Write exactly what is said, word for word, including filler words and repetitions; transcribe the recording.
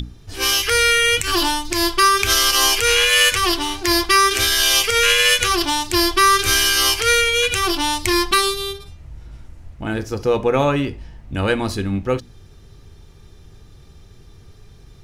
Bueno, esto es todo por hoy. Nos vemos en un próximo.